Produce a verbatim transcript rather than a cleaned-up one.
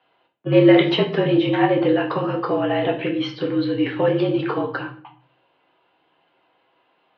Nella ricetta originale della Coca-Cola era previsto l'uso di foglie di coca.